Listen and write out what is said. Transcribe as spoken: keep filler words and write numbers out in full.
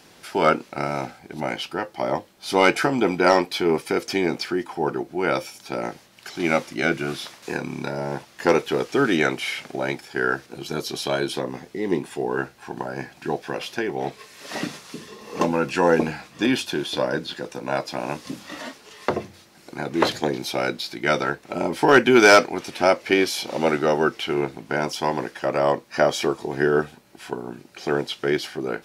foot uh, in my scrap pile. So I trimmed them down to a fifteen and three quarter width to clean up the edges, and uh, cut it to a thirty inch length here, as that's the size I'm aiming for for my drill press table. I'm going to join these two sides, got the knots on them, and have these clean sides together. Uh, before I do that with the top piece, I'm going to go over to the bandsaw. I'm going to cut out half circle here for clearance space for the